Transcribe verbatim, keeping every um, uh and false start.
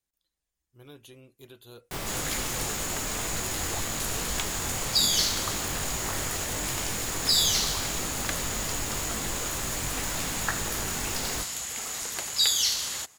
Managing editor